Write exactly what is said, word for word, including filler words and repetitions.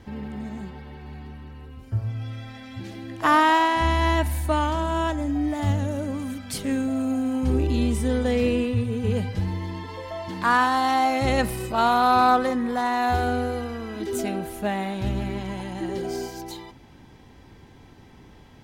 I fall in love too easily. I fall in love too fast.